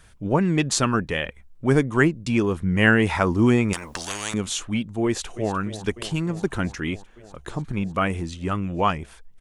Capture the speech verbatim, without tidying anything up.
One midsummer day, with a great deal of merry hallooing and blowing of sweet-voiced horns, the king of the country, accompanied by his young wife,